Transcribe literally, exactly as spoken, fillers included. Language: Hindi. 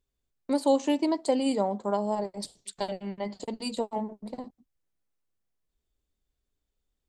मैं सोच रही थी मैं चली जाऊं, थोड़ा सा रेस्ट करने चली जाऊं क्या।